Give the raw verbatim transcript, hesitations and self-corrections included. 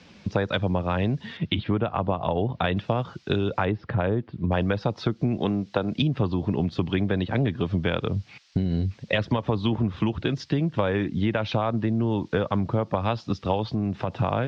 da jetzt einfach mal rein. Ich würde aber auch einfach äh, eiskalt mein Messer zücken und dann ihn versuchen umzubringen, wenn ich angegriffen werde. Hm. Erstmal versuchen Fluchtinstinkt, weil jeder Schaden, den du äh, am Körper hast, ist draußen fatal.